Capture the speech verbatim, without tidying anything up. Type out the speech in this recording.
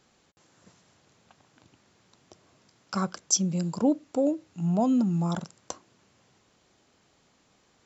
как тебе группу monmart